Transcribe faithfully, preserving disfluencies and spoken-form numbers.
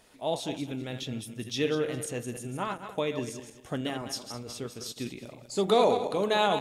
also even mentions the jitter and says it's not quite as pronounced on the Surface Studio. So go, go now.